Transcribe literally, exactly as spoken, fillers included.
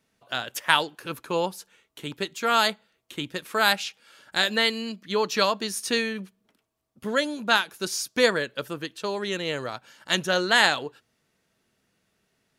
uh, talc, of course. Keep it dry, keep it fresh. And then your job is to bring back the spirit of the Victorian era and allow